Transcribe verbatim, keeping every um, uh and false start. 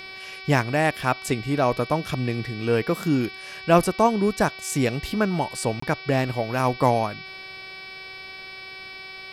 อย่างแรกครับสิ่งที่เราจะต้องคำนึงถึงเลยก็คือเราจะต้องรู้จักเสียงที่มันเหมาะสมกับแบรนด์ของเราก่อน